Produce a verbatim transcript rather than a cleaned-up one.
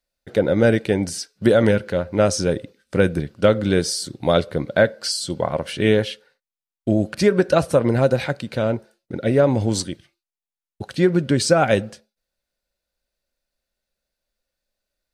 كان أمريكانز بأمريكا ناس زي فريدريك دوغلاس ومالكم إكس وبعرفش إيش، وكتير بتأثر من هذا الحكي كان من أيام ما هو صغير، وكتير بده يساعد